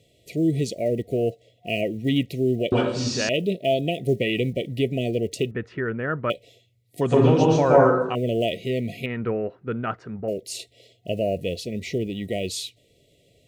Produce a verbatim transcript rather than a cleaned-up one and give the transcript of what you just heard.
through his article, uh, read through what, what he said, uh, not verbatim, but give my little tidbits here and there. But for the, for the most, most part, part, I want to let him handle the nuts and bolts of all of this. And I'm sure that you guys